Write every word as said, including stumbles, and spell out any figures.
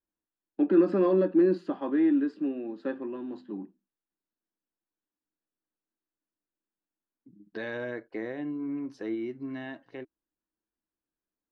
ممكن مثلا اقول لك مين الصحابي اللي اسمه سيف الله المسلول. ده كان سيدنا خالد.